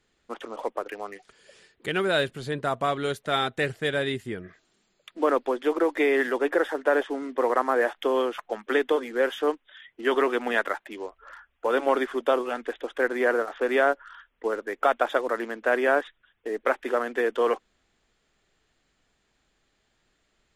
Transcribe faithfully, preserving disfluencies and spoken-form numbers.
nuestro mejor patrimonio. ¿Qué novedades presenta Pablo esta tercera edición? Bueno, pues yo creo que lo que hay que resaltar es un programa de actos completo, diverso y yo creo que muy atractivo. Podemos disfrutar durante estos tres días de la feria pues de catas agroalimentarias eh, prácticamente de todos los